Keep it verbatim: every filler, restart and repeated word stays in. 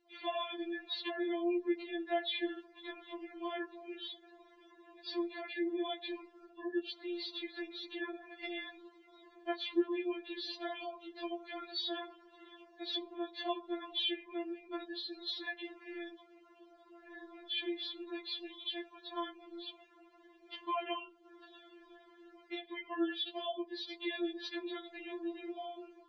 Father, and Son, and Holy Spirit, that church, and the marvelous. So now you want to merge these two things together, and that's really what this is that honky tonk kind of sound. And so I'm going to talk about, I'll show you what I mean by this in a second, and I'm going to show you some next week to check my time on this. But, um, if we merged all of this together, this comes out to be a really long